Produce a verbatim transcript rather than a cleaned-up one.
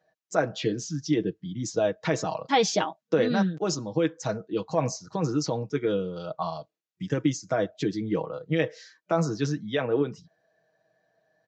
占全世界的比例实在太少了，太小。对，嗯、那为什么会产有矿石？矿石是从这个啊、呃、比特币时代就已经有了，因为当时就是一样的问题。